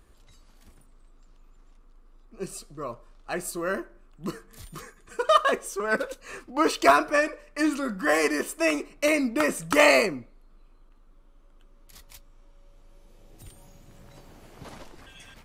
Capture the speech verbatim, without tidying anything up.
It's, bro, I swear, I swear, bush camping is the greatest thing in this game.